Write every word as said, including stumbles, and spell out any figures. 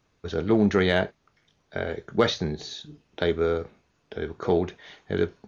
was a laundry at uh, Weston's, they were they were called. They had a